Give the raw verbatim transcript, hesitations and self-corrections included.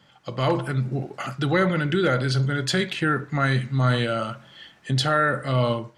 about, and the way I'm going to do that is I'm going to take here my my uh, entire uh,